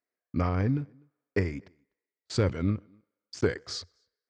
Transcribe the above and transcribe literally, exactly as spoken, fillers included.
nine, eight, seven, six,